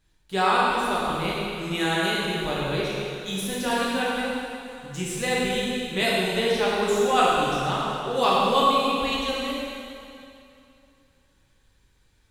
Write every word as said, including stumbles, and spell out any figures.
क्या तुस अपने ञ्याणें दी परवरश इस चाल्ली करदे ओ? जिसलै बी में उं'दे शा कोई सुआल पुछनां, ओह् अग्गुआं मिगी पेई जंदे न?